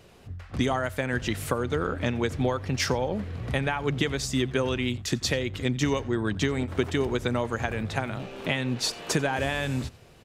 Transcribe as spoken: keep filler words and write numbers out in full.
the R F energy further and with more control, and that would give us the ability to take and do what we were doing, but do it with an overhead antenna. And to that end,